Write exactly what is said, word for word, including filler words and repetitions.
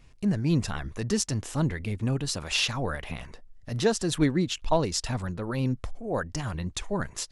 In the meantime, the distant thunder gave notice of a shower at hand, and just as we reached Polly's tavern, the rain poured down in torrents.